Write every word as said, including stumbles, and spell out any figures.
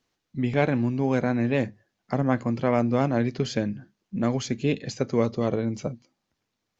Bigarren Mundu Gerran ere arma kontrabandoan aritu zen, nagusiki estatubatuarrentzat.